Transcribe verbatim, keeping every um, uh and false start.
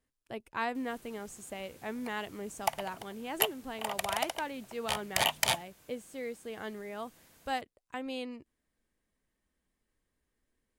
Like, I have nothing else to say. I'm mad at myself for that one. He hasn't been playing well. Why I thought he'd do well in match play is seriously unreal. But, I mean,